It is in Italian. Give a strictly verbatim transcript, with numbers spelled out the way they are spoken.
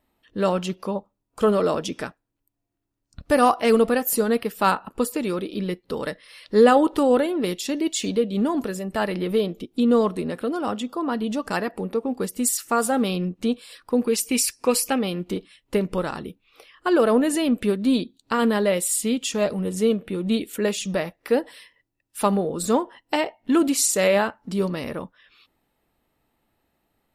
logico-cronologica. Però è un'operazione che fa a posteriori il lettore. L'autore invece decide di non presentare gli eventi in ordine cronologico, ma di giocare appunto con questi sfasamenti, con questi scostamenti temporali. Allora, un esempio di analessi, cioè un esempio di flashback famoso, è l'Odissea di Omero.